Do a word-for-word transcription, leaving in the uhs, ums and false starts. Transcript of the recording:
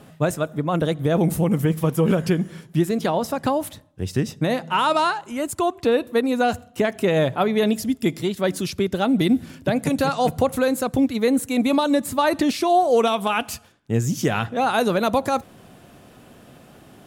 Weißt du was, wir machen direkt Werbung vorneweg, was soll das denn? Wir sind ja ausverkauft. Richtig. Ne? Aber jetzt kommt es, wenn ihr sagt, Kacke, habe ich wieder nichts mitgekriegt, weil ich zu spät dran bin, dann könnt ihr auf podfluencer punkt events gehen. Wir machen eine zweite Show oder was? Ja, sicher. Ja, also, wenn ihr Bock habt,